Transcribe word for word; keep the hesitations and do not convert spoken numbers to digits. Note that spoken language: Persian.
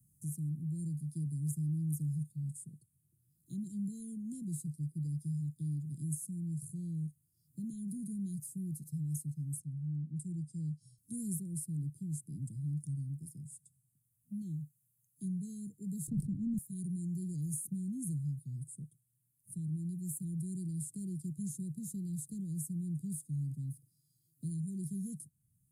زن بار دیگه بر زمین ظاهر خواهد شد، اما این بار نه به شکل کودکی حقیر و انسانی خار و مردود و مطرود توسط انسان‌ها اونطوری که دو هزار سال پیش به این جهان قدم گذاشت. نه، این بار او به شکل اون فرمانده آسمانی ظاهر خواهد شد، فرمانده به سردار لشکری که پیشا پیش لشکر آسمان پیش خواهد رفت و در حالی که یک